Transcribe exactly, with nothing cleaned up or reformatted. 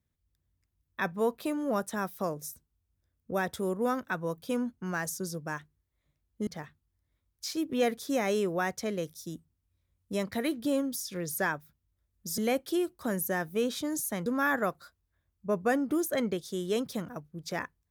Abokin waterfalls wato ruwan abokin masu zuba. Cibiyar Kiyayewa ta Lekki Yankari Game Reserve, Zoo Lekki Conservation Centre, Zuma Rock, babban dutsen da ke yankin Abuja.